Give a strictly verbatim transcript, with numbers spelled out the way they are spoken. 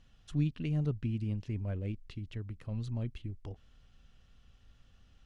Sweetly and obediently my late teacher becomes my pupil.